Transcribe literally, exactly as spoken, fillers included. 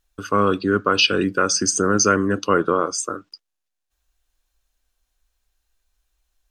فراگیر بشری در سیستم زمین پایدار هستند.